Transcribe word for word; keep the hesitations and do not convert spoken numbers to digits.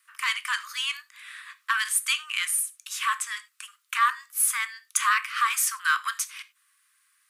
keine Kalorien. Aber das Ding ist, ich hatte den ganzen Tag Heißhunger und